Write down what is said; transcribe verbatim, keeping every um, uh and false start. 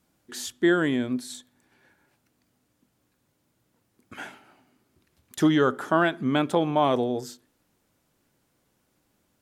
experience to your current mental models